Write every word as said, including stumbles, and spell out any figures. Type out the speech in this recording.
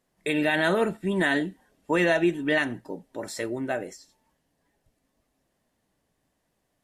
El ganador final fue David Blanco por segunda vez.